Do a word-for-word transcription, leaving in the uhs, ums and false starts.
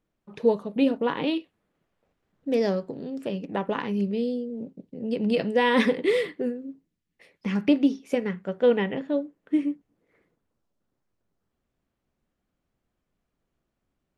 thuộc học đi học lại ấy. Bây giờ cũng phải đọc lại thì mới nghiệm nghiệm ra. Ừ. Nào tiếp đi xem nào có câu nào nữa không.